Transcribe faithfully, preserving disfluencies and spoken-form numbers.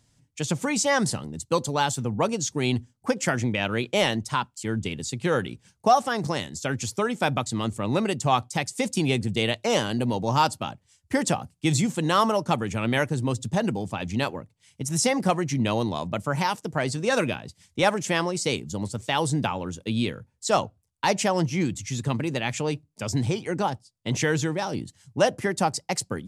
Just a free Samsung that's built to last with a rugged screen, quick charging battery, and top-tier data security. Qualifying plans start at just thirty-five bucks a month for unlimited talk, text, fifteen gigs of data, and a mobile hotspot. Pure Talk gives you phenomenal coverage on America's most dependable five G network. It's the same coverage you know and love, but for half the price of the other guys. The average family saves almost one thousand dollars a year. So, I challenge you to choose a company that actually doesn't hate your guts and shares your values. Let Pure Talk's expert